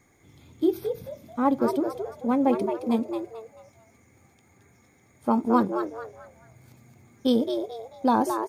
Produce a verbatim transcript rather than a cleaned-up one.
If r equals to one by two, then from one a plus